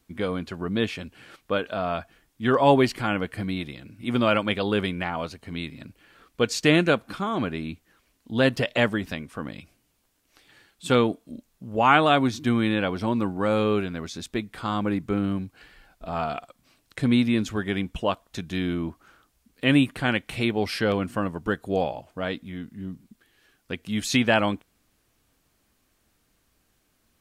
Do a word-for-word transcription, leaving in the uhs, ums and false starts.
go into remission. But uh, you're always kind of a comedian, even though I don't make a living now as a comedian. But stand-up comedy led to everything for me. So while I was doing it, I was on the road, and there was this big comedy boom. Uh, comedians were getting plucked to do any kind of cable show in front of a brick wall, right? You, you, like you see that on